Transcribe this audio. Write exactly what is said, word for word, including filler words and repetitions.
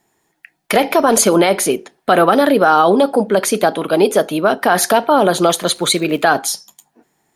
Crec que van ser un èxit, però van arribar a una complexitat organitzativa que escapa a les nostres possibilitats.